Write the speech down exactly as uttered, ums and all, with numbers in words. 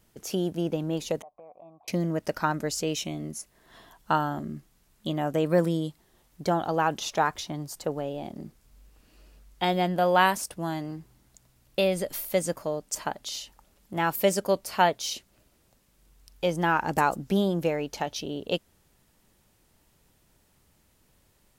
the T V. They make sure that they're in tune with the conversations. Um, you know, they really don't allow distractions to weigh in. And then the last one is physical touch. Now, physical touch is not about being very touchy. It